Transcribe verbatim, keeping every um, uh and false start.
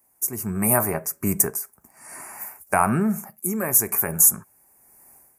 Mehrwert bietet. Dann E-Mail-Sequenzen.